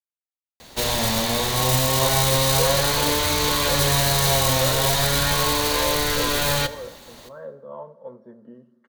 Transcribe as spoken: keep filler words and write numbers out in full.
lying down on the beach.